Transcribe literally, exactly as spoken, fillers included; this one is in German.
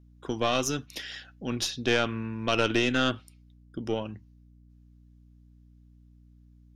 Covase und der Maddalena, geboren.